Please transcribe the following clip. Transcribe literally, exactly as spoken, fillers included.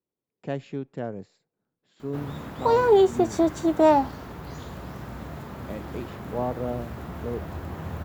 Cashew Terrace, Soon Where Wong is the Road, Sushi Bear? and Edgewater Road.